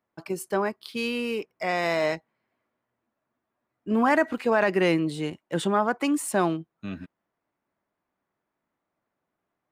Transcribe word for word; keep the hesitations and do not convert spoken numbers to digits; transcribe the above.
A questão é que, eh não era porque eu era grande, eu chamava atenção. Uhum.